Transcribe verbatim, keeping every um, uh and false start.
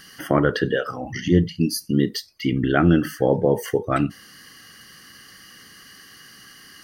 forderte der Rangierdienst mit dem langen Vorbau voran.